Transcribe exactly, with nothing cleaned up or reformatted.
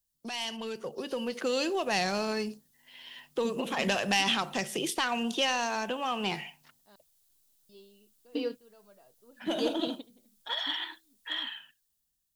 ba mươi tuổi tôi mới cưới quá bà ơi. Tôi cũng phải đợi bà học thạc sĩ xong chứ, đúng không nè? À, gì có yêu tôi đâu mà đợi tôi gì.